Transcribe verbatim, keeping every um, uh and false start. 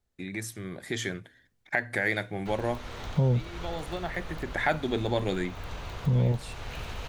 الجسم خشن، حك عينك من بره، اه. بيبوظ لنا حته التحدب اللي بره دي. اه. ماشي.